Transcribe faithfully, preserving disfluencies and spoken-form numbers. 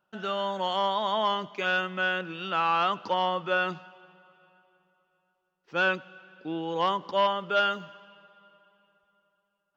أدراك ما العقبة فك رقبة